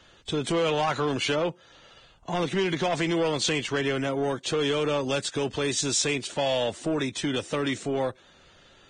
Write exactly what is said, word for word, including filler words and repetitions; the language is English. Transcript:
to the Toyota Locker Room Show on the Community Coffee New Orleans Saints Radio Network. Toyota, let's go places. Saints fall forty-two to thirty-four